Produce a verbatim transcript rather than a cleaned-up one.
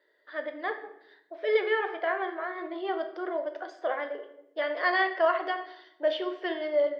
بالندم، وفي اللي بيعرف يتعامل معاها إن هي بتضره وبتأثّر عليه، يعني أنا كواحدة باشوف ال